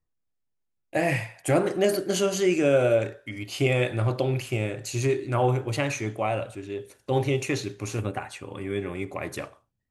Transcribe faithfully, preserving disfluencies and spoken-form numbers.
哎，主要那那那时候是一个雨天，然后冬天，其实然后我我现在学乖了，就是冬天确实不适合打球，因为容易拐脚。